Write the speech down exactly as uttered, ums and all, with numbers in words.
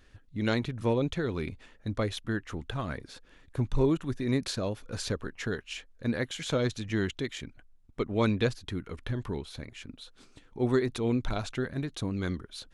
united voluntarily and by spiritual ties, composed within itself a separate church, and exercised a jurisdiction, but one destitute of temporal sanctions, over its own pastor and its own members,